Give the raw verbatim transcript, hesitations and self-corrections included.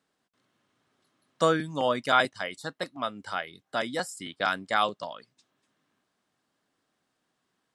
對外界提出的問題第一時間交代